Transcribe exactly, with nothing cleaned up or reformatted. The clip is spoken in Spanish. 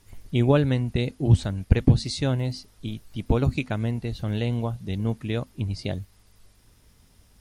Igualmente usan preposiciones y tipológicamente son lenguas de núcleo inicial.